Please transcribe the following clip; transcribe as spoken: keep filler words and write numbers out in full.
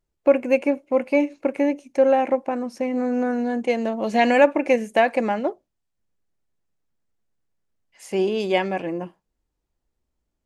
¿Por qué? ¿De qué? ¿Por qué? ¿Por qué se quitó la ropa? No sé, no, no, no entiendo. O sea, ¿no era porque se estaba quemando? Sí, ya me rindo.